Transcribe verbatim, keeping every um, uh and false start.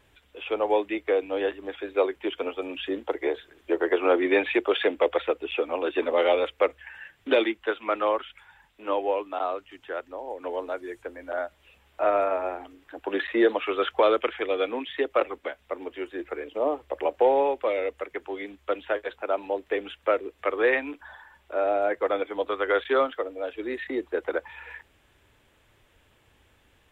Això no vol dir que no hi hagi més fets delictius que no es denunciïn, perquè és, jo crec que és una evidència, però sempre ha passat això, no? La gent a vegades per delictes menors no vol anar al jutjat, no? O no vol anar directament a, a, a policia, a Mossos d'Esquadra per fer la denúncia per, bé, per motius diferents, no? Per la por, per, perquè puguin pensar que estaran molt temps per, perdent, eh, que hauran de fer moltes declaracions, que hauran d'anar a judici, etcètera.